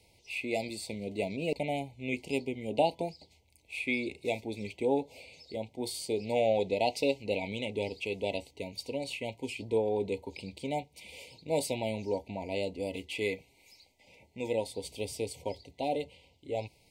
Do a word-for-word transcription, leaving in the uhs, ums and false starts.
și am zis să-mi o dea mie, că nu-i trebuie, mi-o dat-o și i-am pus niște ouă, i-am pus nouă ouă de rață de la mine, deoarece doar atât i-am strâns și i-am pus și două ouă de cochinchină. Nu o să mai umblu acum la ea, deoarece nu vreau să o stresez foarte tare. I-am